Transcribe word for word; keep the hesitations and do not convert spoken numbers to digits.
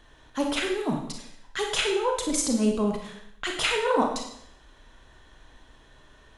I cannot. I cannot, Mister Maybold. I cannot.